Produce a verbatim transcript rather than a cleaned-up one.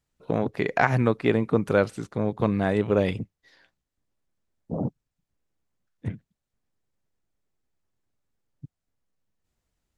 Como que, ah, no quiere encontrarse, es como con nadie por ahí.